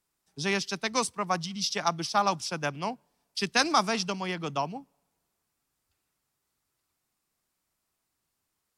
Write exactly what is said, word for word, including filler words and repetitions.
że jeszcze tego sprowadziliście, aby szalał przede mną? Czy ten ma wejść do mojego domu?